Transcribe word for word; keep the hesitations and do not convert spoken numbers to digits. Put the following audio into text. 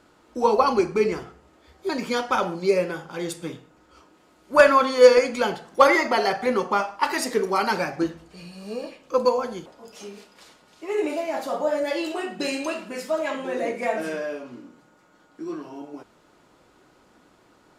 Uwa wa mwegbenya. Yani ki apa mu ni e na are Spain. When on the England, why you gba la plane opa? Akese ke wa na ga gbe. Eh? Obo waji. Okay. Even me ya to abo na i mwegbe mwegbe so ya mu elegant. Um, you go no mo.